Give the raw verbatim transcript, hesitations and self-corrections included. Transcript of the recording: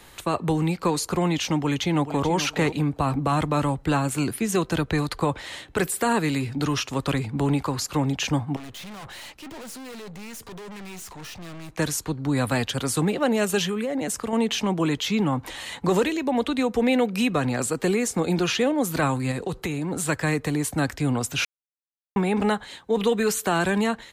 bolnikov s kronično bolečino Koroške in pa Barbaro Plazl, fizioterapevtko, predstavili društvo torej bolnikov s kronično bolečino, ki povezuje ljudi s podobnimi izkušnjami ter spodbuja več razumevanja za življenje s kronično bolečino. Govorili bomo tudi o pomenu gibanja za telesno in duševno zdravje, o tem, zakaj je telesna aktivnost pomembna v obdobju staranja